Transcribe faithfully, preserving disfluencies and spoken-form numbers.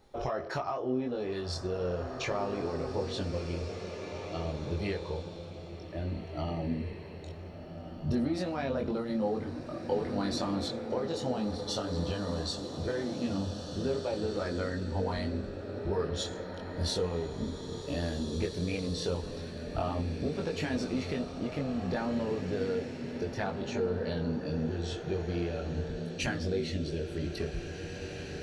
Part ka'auila is the trolley or the horse and buggy, um, the vehicle. And um, the reason why I like learning old, old Hawaiian songs, or just Hawaiian songs in general, is very, you know, little by little I learn Hawaiian words, and so, and get the meaning. So um, we'll put the translate. You can you can download the the tablature, and and there's, there'll be um, translations there for you too.